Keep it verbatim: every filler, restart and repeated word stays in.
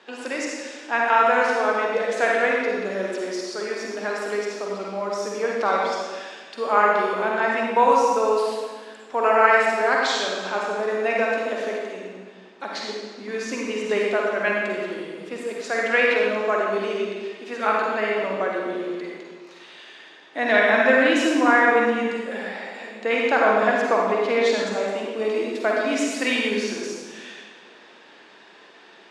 health risk, and others who are maybe exaggerating the health risk, so using the health risk from the more severe types to argue. And I think both those polarized reactions have a very negative effect in actually using this data preventively. If it's exaggerated, nobody believes it. If it's underplayed, nobody believes it. Anyway, and the reason why we need uh, data on health complications, I think we need for at least three uses.